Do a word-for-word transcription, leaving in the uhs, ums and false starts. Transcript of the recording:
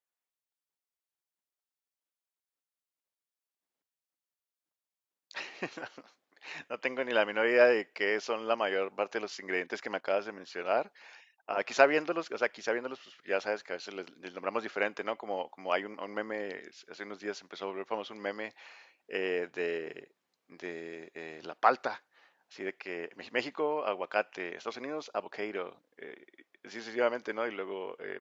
No tengo ni la menor idea de qué son la mayor parte de los ingredientes que me acabas de mencionar. Ah, quizá viéndolos, o sea, quizá viéndolos, pues ya sabes que a veces les, les nombramos diferente, ¿no? Como, como hay un, un meme, hace unos días empezó a volver famoso un meme eh, de, de eh, la palta, así de que Mex- México, aguacate, Estados Unidos, avocado, eh, así sucesivamente, ¿no? Y luego eh,